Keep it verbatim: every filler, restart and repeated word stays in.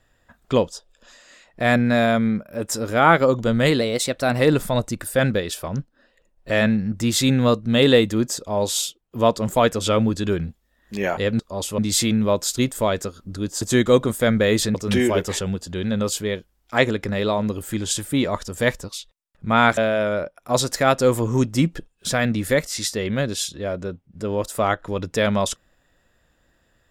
Klopt. En um, het rare ook bij Melee is, je hebt daar een hele fanatieke fanbase van. En die zien wat Melee doet als wat een fighter zou moeten doen. Ja. Je hebt als we die zien wat Street Fighter doet, natuurlijk ook een fanbase en wat een fighter zou moeten doen. En dat is weer eigenlijk een hele andere filosofie achter vechters. Maar uh, als het gaat over hoe diep zijn die vechtsystemen, dus ja, de, er wordt vaak worden termen als